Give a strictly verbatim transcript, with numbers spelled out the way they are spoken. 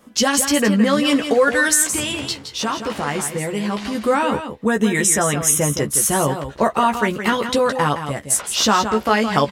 Just hit a million orders stage. Shopify's there to help you grow. Whether you're selling scented soap or offering outdoor outfits, Shopify helps